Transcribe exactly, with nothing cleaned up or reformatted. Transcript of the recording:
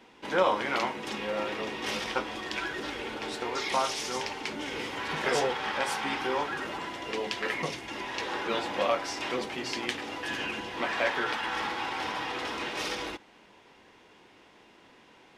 Still, you know. Yeah, I know. Still with Box, Bill. Bill. S B Bill. Bill, Bill. Bill's box. Bill's P C. My hacker.